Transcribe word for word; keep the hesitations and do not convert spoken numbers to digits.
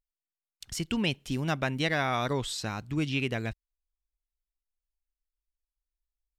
se tu metti una bandiera rossa a due giri dalla